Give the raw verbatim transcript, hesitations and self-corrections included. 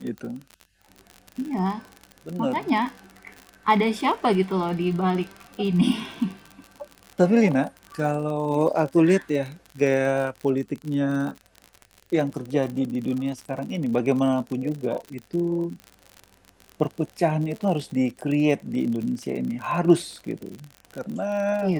gitu. Iya. Bener. Makanya ada siapa gitu loh di balik ini. Tapi Lina, kalau aku lihat ya gaya politiknya yang terjadi di dunia sekarang ini, bagaimanapun juga itu perpecahan itu harus di-create di Indonesia ini, harus gitu. Karena iya.